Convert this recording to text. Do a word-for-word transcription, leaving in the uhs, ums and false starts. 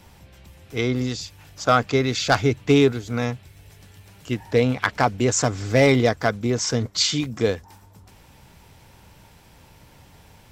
Eles são aqueles charreteiros, né? Que tem a cabeça velha, a cabeça antiga.